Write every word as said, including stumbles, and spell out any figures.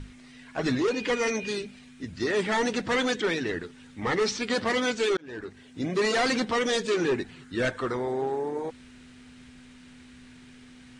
అది లేని కదానికి ఈ దేహానికి పరిమితం లేడు, మనస్సుకి పరిమితం లేడు, ఇంద్రియాలకి పరిమితం లేడు, ఎక్కడో